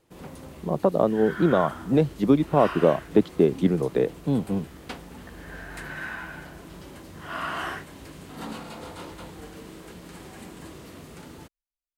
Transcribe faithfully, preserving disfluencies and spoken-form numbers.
まあ、ただあの今ねジブリパークができているので、うんうん、